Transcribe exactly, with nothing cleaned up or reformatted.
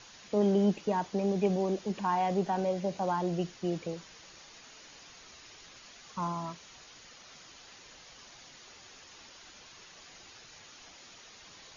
तो ली थी आपने, मुझे बोल उठाया भी था, मेरे से सवाल भी किए थे। हाँ।